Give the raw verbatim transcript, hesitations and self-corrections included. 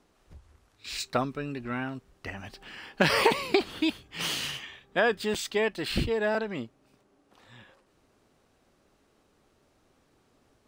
Stomping the ground. Damn it. That just scared the shit out of me.